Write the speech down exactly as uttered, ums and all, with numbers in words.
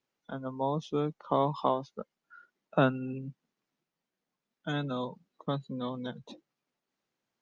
and most co-host an annual Quizlet.